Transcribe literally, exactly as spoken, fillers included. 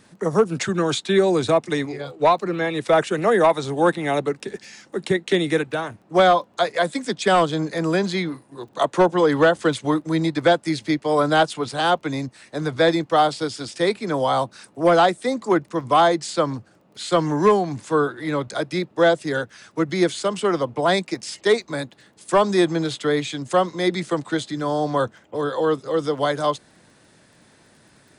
I've heard from True North Steel. There's Upley yeah. Wahpeton Manufacturing. I know your office is working on it, but can, can you get it done? Well, I, I think the challenge, and, and Lindsay appropriately referenced, we, we need to vet these people, and that's what's happening, and the vetting process is taking a while. What I think would provide some some room for, you know, a deep breath here would be if some sort of a blanket statement from the administration, from maybe from Kristi Noem or or or, or the White House,